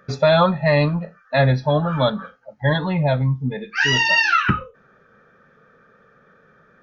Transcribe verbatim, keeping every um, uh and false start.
He was found hanged at his home in London, apparently having committed suicide.